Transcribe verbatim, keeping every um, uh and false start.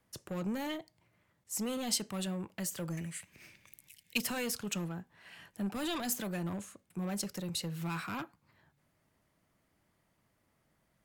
płodne, zmienia się poziom estrogenów. I to jest kluczowe. Ten poziom estrogenów w momencie, w którym się waha,